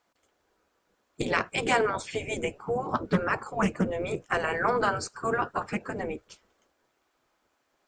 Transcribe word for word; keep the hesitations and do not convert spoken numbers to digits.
Il a également suivi des cours de macroéconomie à la London School of Economics.